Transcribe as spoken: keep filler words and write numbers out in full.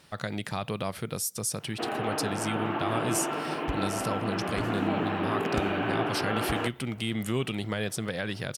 starker Indikator dafür, dass, dass natürlich die Kommerzialisierung da ist und dass es da auch einen entsprechenden Markt dann ja, wahrscheinlich für gibt und geben wird. Und ich meine, jetzt sind wir ehrlich, als